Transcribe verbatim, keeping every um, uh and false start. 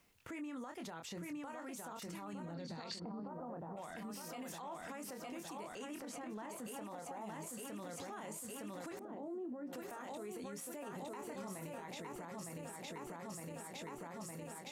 Premium luggage options, premium buttery soft Italian leather bags, and more. And it's all priced at fifty to eighty percent less than similar brands. Similar plus, similar only worth the factories that you save at ethical manufacturing, ethical manufacturing, ethical manufacturing, ethical manufacturing.